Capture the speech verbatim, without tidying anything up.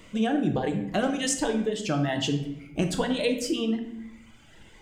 the enemy, buddy. And let me just tell you this, Joe Manchin. In twenty eighteen,